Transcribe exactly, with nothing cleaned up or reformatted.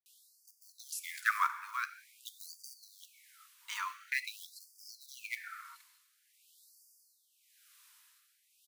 จังหวะหรือว่าเดียวแค่นี้